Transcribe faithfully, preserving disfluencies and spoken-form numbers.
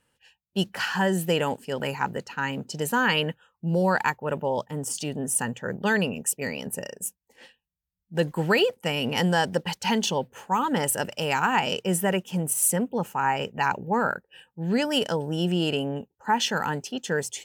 because they don't feel they have the time to design more equitable and student-centered learning experiences. The great thing and the, the potential promise of A I is that it can simplify that work, really alleviating pressure on teachers to